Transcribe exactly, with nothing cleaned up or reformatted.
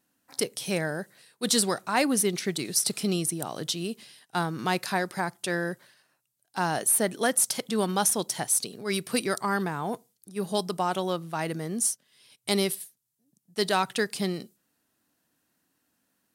care, which is where I was introduced to kinesiology. Um, my chiropractor uh, said, let's t- do a muscle testing where you put your arm out, you hold the bottle of vitamins, and if the doctor can